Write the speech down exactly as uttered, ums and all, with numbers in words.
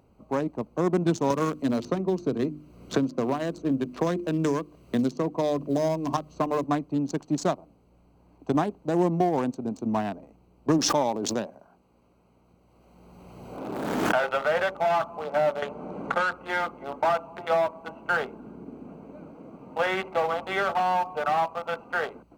outbreak of urban disorder in a single city since the riots in Detroit and Newark in the so-called long, hot summer of nineteen sixty-seven. Tonight, there were more incidents in Miami. Bruce Hall is there. As of eight o'clock, we have a curfew. You must be off the street. Please go into your homes and off of the street.